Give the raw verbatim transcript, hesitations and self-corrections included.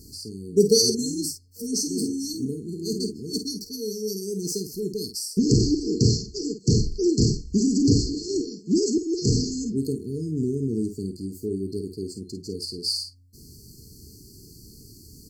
So, the bad news? Free shoes on you? No, no, no. I want to earn myself three bucks. We can all normally thank you for your dedication to justice.